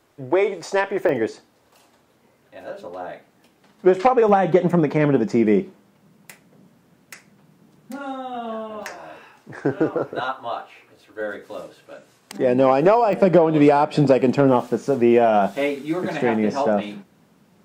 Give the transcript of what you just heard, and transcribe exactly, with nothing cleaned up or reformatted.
Wait, snap your fingers. Yeah, there's a lag. There's probably a lag getting from the camera to the T V. No. No, not much. It's very close, but. Yeah, no, I know if I go into the options, I can turn off the the. Uh, hey, you're going to have to help stuff. me.